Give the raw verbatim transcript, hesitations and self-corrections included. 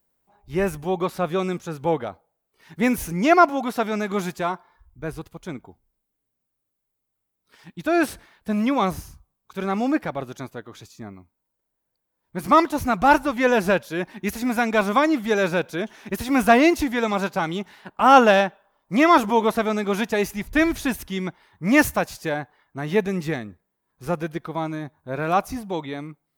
jest błogosławionym przez Boga. Więc nie ma błogosławionego życia bez odpoczynku. I to jest ten niuans, który nam umyka bardzo często jako chrześcijanom. Więc mamy czas na bardzo wiele rzeczy, jesteśmy zaangażowani w wiele rzeczy, jesteśmy zajęci wieloma rzeczami, ale nie masz błogosławionego życia, jeśli w tym wszystkim nie stać cię na jeden dzień zadedykowany relacji z Bogiem,